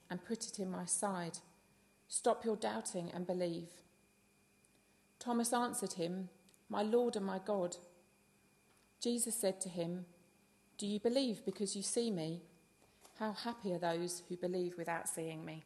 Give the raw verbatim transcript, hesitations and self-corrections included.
and put it in my side. Stop your doubting and believe." Thomas answered him, "My Lord and my God." Jesus said to him, "Do you believe because you see me? How happy are those who believe without seeing me."